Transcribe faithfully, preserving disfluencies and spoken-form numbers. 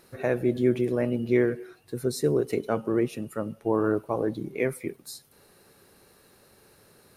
heavy-duty landing gear to facilitate operation from poorer quality airfields.